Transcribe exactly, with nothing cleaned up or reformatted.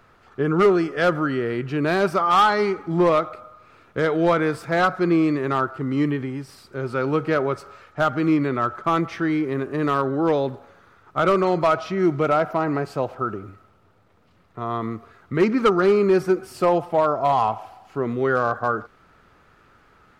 in really every age. And as I look at what is happening in our communities, as I look at what's happening in our country and in our world, I don't know about you, but I find myself hurting. Um, maybe the rain isn't so far off from where our heart.